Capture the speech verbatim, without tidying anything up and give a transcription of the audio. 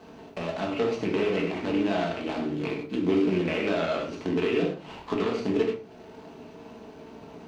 انا كنت في اسكندريه لان احنا لينا يعني جزء من العيله في اسكندريه، كنت بروح اسكندريه